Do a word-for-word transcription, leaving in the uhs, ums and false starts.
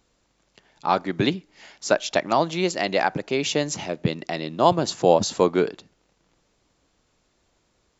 Arguably, such technologies and their applications have been an enormous force for good.